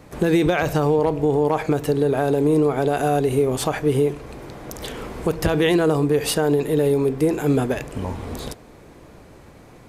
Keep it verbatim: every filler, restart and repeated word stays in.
الذي بعثه ربه رحمة للعالمين وعلى آله وصحبه والتابعين لهم بإحسان إلى يوم الدين، أما بعد.